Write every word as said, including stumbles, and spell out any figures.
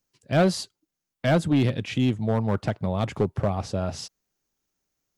as as we achieve more and more technological process,